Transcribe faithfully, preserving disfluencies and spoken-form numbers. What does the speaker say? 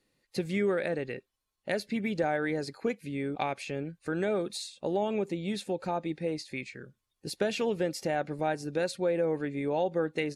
to view or edit it. S P B Diary has a quick view option for notes along with a useful copy-paste feature. The Special Events tab provides the best way to overview all birthdays